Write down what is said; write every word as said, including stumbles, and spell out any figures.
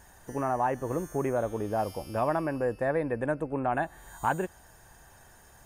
உண்டான வாய்ப்புகளும் கூடி வரக்கூடியதாக இருக்கும். கவனம் என்பது தேவை. இந்த தினத்துக்குண்டான அதிர்